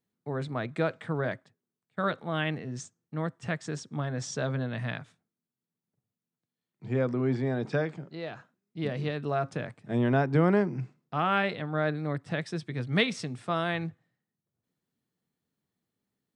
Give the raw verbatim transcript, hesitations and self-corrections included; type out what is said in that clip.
or is my gut correct? Current line is North Texas minus seven and a half. He had Louisiana Tech? Yeah. Yeah, he had La Tech. And you're not doing it? I am riding North Texas because Mason Fine